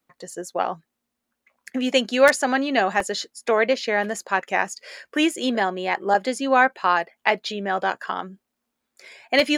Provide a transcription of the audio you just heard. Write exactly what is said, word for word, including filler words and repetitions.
practice as well. If you think you or someone you know has a sh- story to share on this podcast, please email me at lovedasyouarepod at gmail dot com. And if you